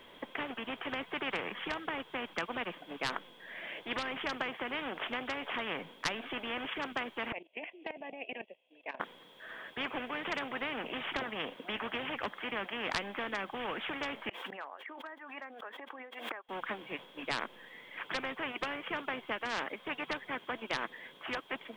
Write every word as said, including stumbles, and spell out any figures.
북한 미리트만 쓰리를 시험 발사했다고 말했습니다. 이번 시험 발사는 지난달 사일 아이씨비엠 시험 발사를 한 지 한 달 만에 이뤄졌습니다. 미 공군사령부는 이 실험이 미국의 핵 억지력이 안전하고 신뢰할 수 있으며 효과적이라는 것을 보여준다고 강조했습니다. 그러면서 이번 시험 발사가 세계적 사건이나 지역적